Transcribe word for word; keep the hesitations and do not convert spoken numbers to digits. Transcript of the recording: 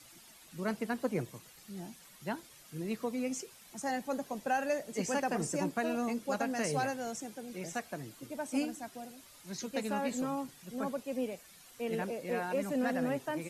durante tanto tiempo. ¿Ya? ¿Ya? Y me dijo que sí. O sea, en el fondo es comprarle el cincuenta por ciento en cuotas mensuales de doscientos mil pesos. Exactamente. ¿Y qué pasó con ese acuerdo? Resulta que no quiso. No, no, porque mire, el, era, era ese no, no es tan